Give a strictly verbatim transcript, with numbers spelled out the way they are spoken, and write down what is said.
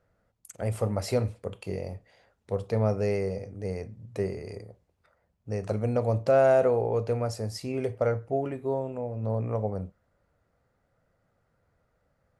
a información, porque por temas de, de, de- de tal vez no contar o, o temas sensibles para el público, no, no, no lo comento.